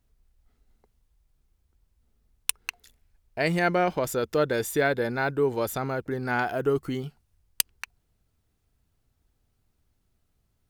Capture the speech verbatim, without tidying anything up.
Ehiã be xɔsetɔ ɖe sia ɖe naɖo vɔsamlekpui na eɖokui.